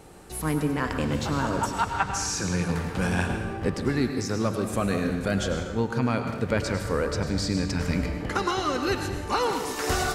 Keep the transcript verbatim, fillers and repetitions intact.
Finding that inner child. Silly old bear. It really is a lovely, funny adventure. We'll come out the better for it, having seen it, I think. Come on, let's bounce!